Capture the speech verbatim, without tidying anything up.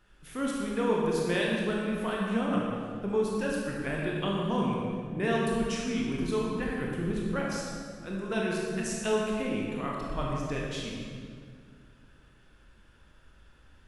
First we know of this man is when we find John, the most desperate bandit, unhung, nailed to a tree with his own dagger through his breast, and the letters S L K carved upon his dead cheek.